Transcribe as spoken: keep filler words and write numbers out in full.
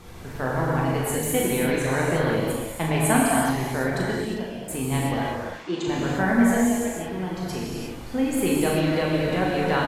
refer one of its subsidiaries or affiliates, and may sometimes refer to the P W C network. Each member firm is a separate legal entity. Please see w w w dot